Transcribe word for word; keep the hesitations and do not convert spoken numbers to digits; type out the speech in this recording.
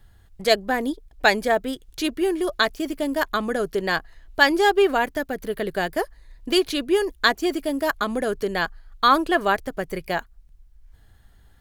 జగ్బానీ, పంజాబీ ట్రిబ్యూన్లు అత్యధికంగా అమ్ముడవుతున్న పంజాబీ వార్తాపత్రికలు కాగా, ది ట్రిబ్యూన్ అత్యధికంగా అమ్ముడవుతున్న ఆంగ్ల వార్తాపత్రిక.